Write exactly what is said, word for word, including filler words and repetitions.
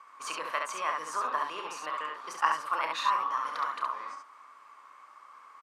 Verzehr gesunder Lebensmittel ist also von entscheidender Bedeutung.